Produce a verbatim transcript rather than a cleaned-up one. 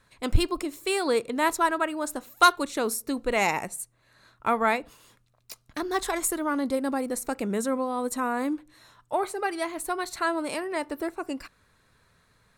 And people can feel it. And that's why nobody wants to fuck with your stupid ass. All right. I'm not trying to sit around and date nobody that's fucking miserable all the time. Or somebody that has so much time on the internet that they're fucking...